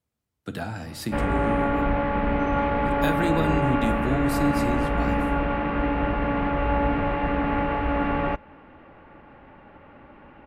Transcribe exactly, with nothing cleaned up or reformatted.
But I say to you, everyone who divorces his wife